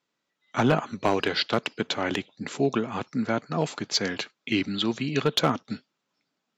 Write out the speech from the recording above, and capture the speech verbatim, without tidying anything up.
Alle am Bau der Stadt beteiligten Vogelarten werden aufgezählt, ebenso wie ihre Taten.